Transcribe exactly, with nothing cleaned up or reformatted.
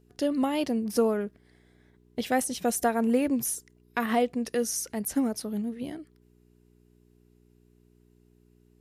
meiden soll. Ich weiß nicht, was daran lebenserhaltend ist, ein Zimmer zu renovieren.